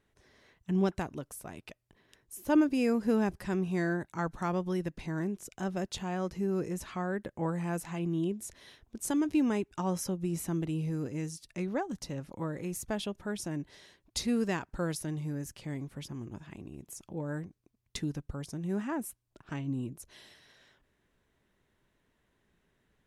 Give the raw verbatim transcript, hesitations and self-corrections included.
and what that looks like. Some of you who have come here are probably the parents of a child who is hard or has high needs, but some of you might also be somebody who is a relative or a special person to that person who is caring for someone with high needs, or to the person who has high needs.